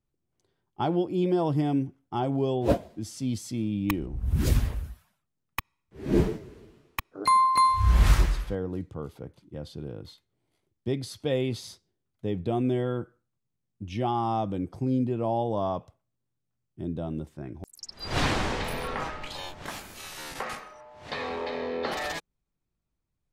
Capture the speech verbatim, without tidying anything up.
I will email him. I will C C you. It's fairly perfect. Yes, it is. Big space. They've done their job and cleaned it all up and done the thing.